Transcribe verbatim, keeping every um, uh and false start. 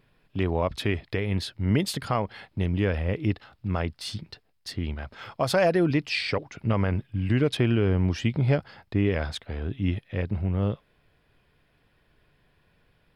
lever op til dagens mindste krav, nemlig at have et maritimt tema. Og så er det jo lidt sjovt, når man lytter til øh, musikken her. Det er skrevet i atten hundrede